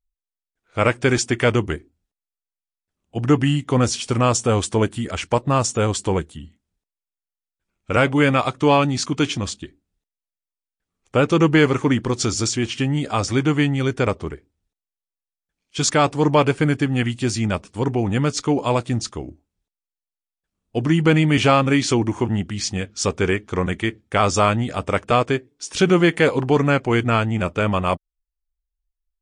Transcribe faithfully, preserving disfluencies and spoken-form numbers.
Charakteristika doby. Období konec čtrnáctého století až patnáctého století. Reaguje na aktuální skutečnosti. V této době vrcholí proces zesvědčení a zlidovění literatury. Česká tvorba definitivně vítězí nad tvorbou německou a latinskou. Oblíbenými žánry jsou duchovní písně, satiry, kroniky, kázání a traktáty, středověké odborné pojednání na téma náboženství.